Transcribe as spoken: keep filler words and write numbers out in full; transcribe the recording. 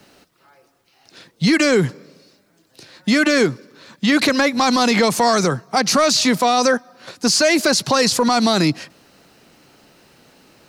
You do. You do. You can make my money go farther. I trust you, Father. The safest place for my money